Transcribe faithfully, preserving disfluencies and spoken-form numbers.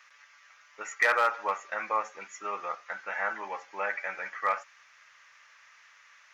The scabbard was embossed in silver, and the handle was black and encrusted.